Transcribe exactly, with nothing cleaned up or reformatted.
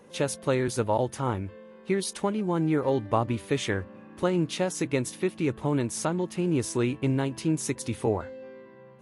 chess players of all time, here's twenty-one-year-old Bobby Fischer, playing chess against fifty opponents simultaneously in nineteen sixty-four.